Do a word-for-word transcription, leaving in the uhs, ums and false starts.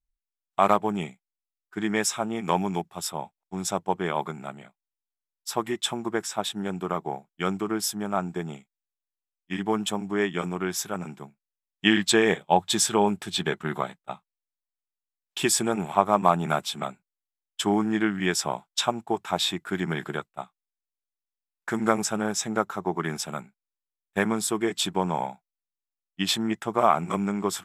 알아보니 그림의 산이 너무 높아서 군사법에 어긋나며 서기 천구백사십 년도라고 연도를 쓰면 안 되니 일본 정부의 연호를 쓰라는 둥 일제의 억지스러운 트집에 불과했다. 키스는 화가 많이 났지만 좋은 일을 위해서 참고 다시 그림을 그렸다. 금강산을 생각하고 그린 산은 대문 속에 집어넣어 이십 미터가 안 넘는 것으로